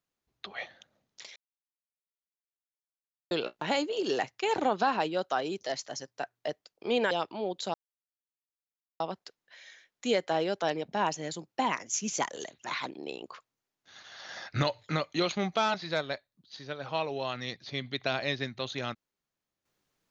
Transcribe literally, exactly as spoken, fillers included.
Kyllä. Hei Ville, kerro vähän jotain itsestäsi, että, että minä ja muut saavat tietää jotain ja pääsee sun pään sisälle vähän niin kuin. No, no jos mun pään sisälle, sisälle haluaa, niin siinä pitää ensin tosiaan